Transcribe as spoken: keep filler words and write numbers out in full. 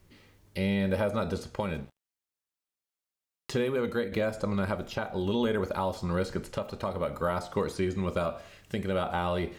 and it has not disappointed. Today we have a great guest. I'm going to have a chat a little later with Allison Risk. It's tough to talk about grass court season without thinking about Allie.